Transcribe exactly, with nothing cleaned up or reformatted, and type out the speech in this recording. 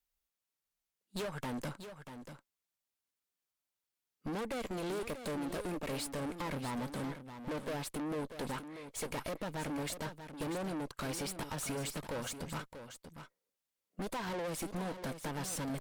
Johdanto. Johdanto. Moderni liiketoimintaympäristö on arvaamaton, nopeasti muuttuva sekä epävarmoista ja monimutkaisista asioista koostuva. Mitä haluaisit muuttaa tavassanne